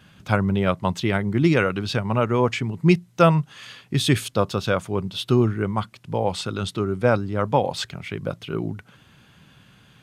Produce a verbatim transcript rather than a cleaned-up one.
termen är att man triangulerar, det vill säga man har rört sig mot mitten i syfte att, så att säga, få en större maktbas eller en större väljarbas, kanske är bättre ord.